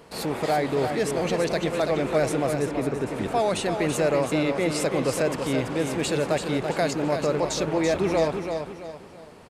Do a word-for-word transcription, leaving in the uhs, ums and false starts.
S U V rajdów. Jest, można powiedzieć, takim flagowym pojazdem mazowieckiej grupy Speed. V osiem pięć zero i pięć sekund do setki, więc myślę, że taki pokaźny motor potrzebuje dużo, dużo